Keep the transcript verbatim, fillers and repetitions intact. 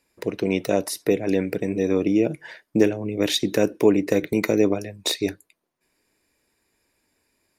Oportunitats per a l'emprenedoria de la Universitat Politècnica de València.